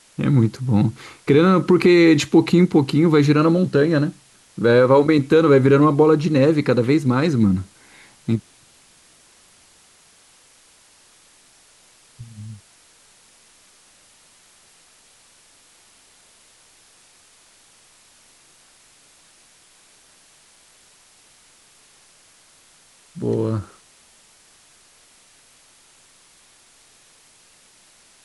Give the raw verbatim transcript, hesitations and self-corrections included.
É muito bom. Querendo, porque de pouquinho em pouquinho vai girando a montanha, né? Vai, vai aumentando, vai virando uma bola de neve cada vez mais, mano. En- Boa.